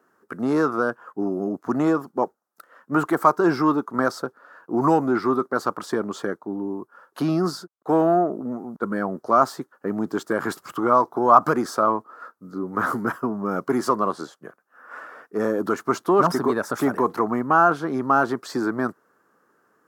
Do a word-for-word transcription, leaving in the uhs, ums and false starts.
Peneda, o, o Penedo, bom, mas o que é fato, a ajuda começa, o nome da ajuda começa a aparecer no século quinze, com, também é um clássico, em muitas terras de Portugal, com a aparição de uma, uma, uma aparição da Nossa Senhora. É, dois pastores que, que encontram uma imagem, a imagem precisamente